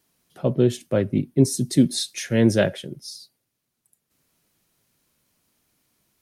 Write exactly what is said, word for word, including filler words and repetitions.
Published by the Institute's Transactions.